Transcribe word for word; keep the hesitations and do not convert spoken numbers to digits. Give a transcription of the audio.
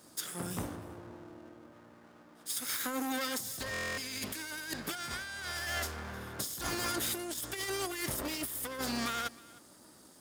time. So how do I say goodbye? Someone who's been with me for my